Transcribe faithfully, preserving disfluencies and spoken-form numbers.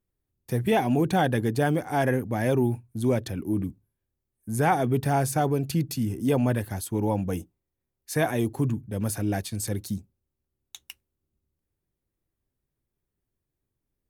Tafiya a mota daga Jami'ar Bayero zuwa Tal'udu. Za a bi ta Sabon Titi yamma da Kasuwar Wambai, sai a yi kudu da Masallacin Sarki.